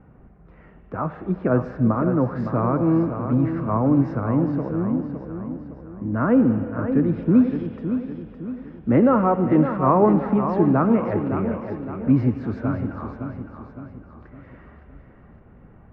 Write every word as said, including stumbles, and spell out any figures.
Darf ich als Mann noch sagen, wie Frauen sein sollen? Nein, natürlich nicht. Männer haben den Frauen viel zu lange erklärt, wie sie zu sein haben.